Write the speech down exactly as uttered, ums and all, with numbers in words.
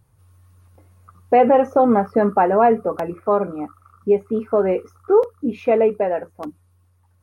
Pederson nació en Palo Alto, California, y es hijo de Stu y Shelley Pederson.